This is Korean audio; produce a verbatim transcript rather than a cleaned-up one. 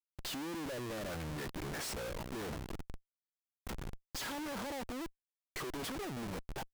기회를 달라라는 얘기를 했어요. 네. 참여하라고 교도소가 있는 겁니다.